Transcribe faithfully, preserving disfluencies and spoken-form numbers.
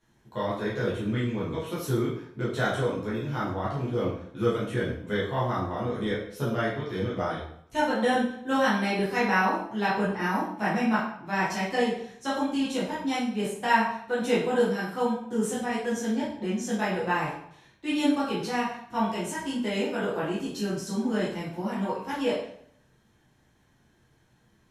Có giấy tờ chứng minh nguồn gốc xuất xứ, được trà trộn với những hàng hóa thông thường rồi vận chuyển về kho hàng hóa nội địa, sân bay quốc tế Nội Bài. Theo vận đơn, lô hàng này được khai báo là quần áo, vải may mặc và trái cây do công ty chuyển phát nhanh Vietstar vận chuyển qua đường hàng không từ sân bay Tân Sơn Nhất đến sân bay Nội Bài. Tuy nhiên, qua kiểm tra, Phòng Cảnh sát Kinh tế và đội quản lý thị trường số mười thành phố Hà Nội phát hiện